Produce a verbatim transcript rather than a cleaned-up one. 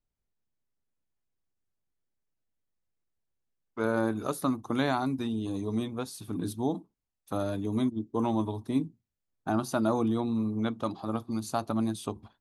ب- اصلا الكليه عندي يومين بس في الاسبوع، فاليومين بيكونوا مضغوطين. يعني مثلا اول يوم نبدا محاضرات من الساعه تمانية الصبح،